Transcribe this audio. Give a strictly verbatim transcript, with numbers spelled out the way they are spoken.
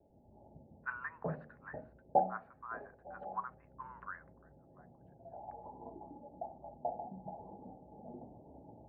The linguist list classifies it as one of the Umbrian group of languages.